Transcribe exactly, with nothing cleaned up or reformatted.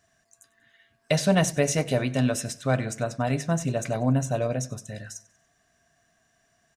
Es una especie que habita en los estuarios, las marismas y las lagunas salobres costeras.